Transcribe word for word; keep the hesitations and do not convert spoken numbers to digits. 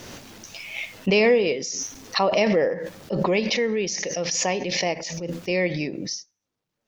There is, however, a greater risk of side effects with their use.